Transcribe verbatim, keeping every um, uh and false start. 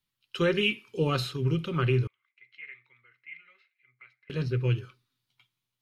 Tweedy o a su bruto marido, que quieren convertirlos en pasteles de pollo.